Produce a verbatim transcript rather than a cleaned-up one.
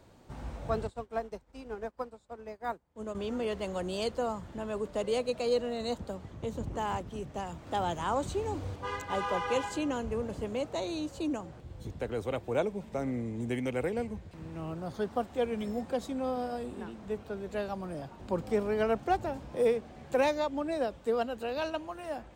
Cuando son clandestinos, no es cuando son legales. Uno mismo, yo tengo nietos, no me gustaría que cayeran en esto. Eso está aquí, está, está varado, chino. Hay cualquier chino donde uno se meta y chino. ¿Si está clausuradas por algo? ¿Están indebiendo la regla algo? No, no soy partidario de ningún casino de estos de tragamonedas. ¿Por qué regalar plata? Eh, traga moneda, te van a tragar las monedas.